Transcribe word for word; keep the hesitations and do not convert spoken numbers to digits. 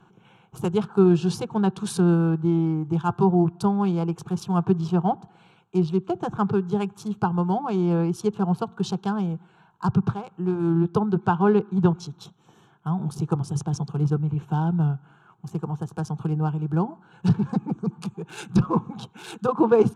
C'est-à-dire que je sais qu'on a tous euh, des, des rapports au temps et à l'expression un peu différentes, et je vais peut-être être un peu directive par moment et euh, essayer de faire en sorte que chacun ait à peu près le, le temps de parole identique. Hein, on sait comment ça se passe entre les hommes et les femmes, on sait comment ça se passe entre les noirs et les blancs. donc, donc, donc on va essayer